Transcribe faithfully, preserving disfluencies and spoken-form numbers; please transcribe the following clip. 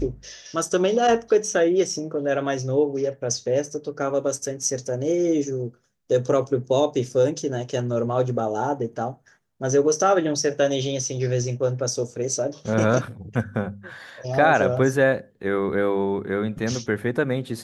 Mas também da época de sair, assim, quando era mais novo, ia para as festas, tocava bastante sertanejo, o próprio pop e funk, né, que é normal de balada e tal. Mas eu gostava de um sertanejinho, assim, de vez em quando para sofrer, sabe? Aham. É, mas Cara, eu... pois é, eu, eu, eu entendo perfeitamente isso.